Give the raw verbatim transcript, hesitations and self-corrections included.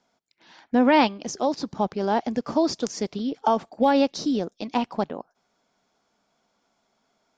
Meringue is also popular in the coastal city of Guayaquil in Ecuador.